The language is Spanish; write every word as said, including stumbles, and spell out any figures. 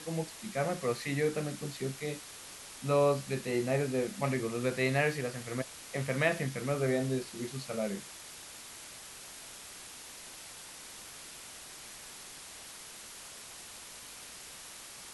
cómo explicarme, pero sí, yo también considero que los veterinarios de, bueno, digo, los veterinarios y las enfermeras, enfermeras y enfermeros debían de subir sus salarios.